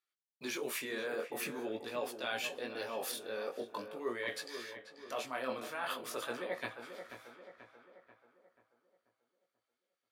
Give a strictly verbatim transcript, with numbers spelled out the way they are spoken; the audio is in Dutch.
Dus of je, of je bijvoorbeeld de helft thuis en de helft uh, op kantoor werkt, dat is maar helemaal de vraag of dat gaat werken.